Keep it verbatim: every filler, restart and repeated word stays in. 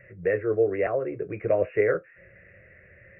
measurable reality that we could all share.